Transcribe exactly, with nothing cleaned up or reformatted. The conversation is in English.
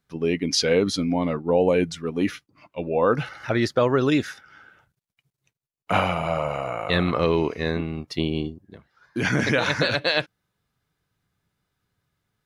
the league in saves and won a Rolaids Relief Award. How do you spell relief? Uh, M O N T. No. Yeah.